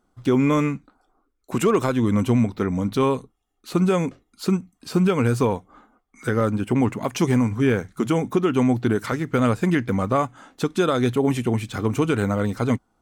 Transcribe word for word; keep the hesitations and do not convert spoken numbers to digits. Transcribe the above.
없는 구조를 가지고 있는 종목들을 먼저 선정 선, 선정을 해서 내가 이제 종목을 좀 압축해 놓은 후에 그 종, 그들 종목들의 가격 변화가 생길 때마다 적절하게 조금씩 조금씩 자금 조절해 나가는 게 가장